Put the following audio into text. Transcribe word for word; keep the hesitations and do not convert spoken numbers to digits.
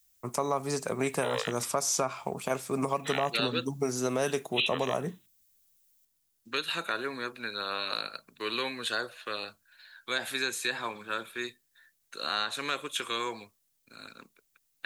مطلع فيزا امريكا عشان اتفسح ومش عارف ايه، النهارده بعته ده بيض- مندوب من الزمالك واتقبض عليه. بيضحك عليهم يا ابني ده. بيقول لهم مش عارف آه، رايح فيزا السياحة ومش عارف ايه، عشان ما ياخدش غرامة.